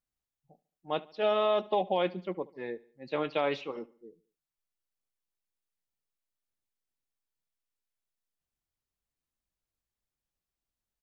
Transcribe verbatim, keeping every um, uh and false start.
抹茶とホワイトチョコってめちゃめちゃ相性良くて。